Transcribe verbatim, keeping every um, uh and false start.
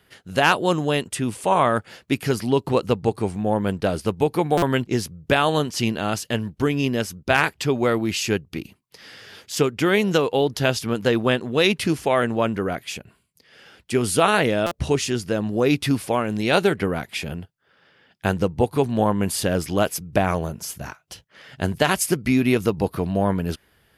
That one went too far because look what the Book of Mormon does. The Book of Mormon is balancing us and bringing us back to where we should be. So during the Old Testament, they went way too far in one direction. Josiah pushes them way too far in the other direction, and the Book of Mormon says, let's balance that. And that's the beauty of the Book of Mormon, is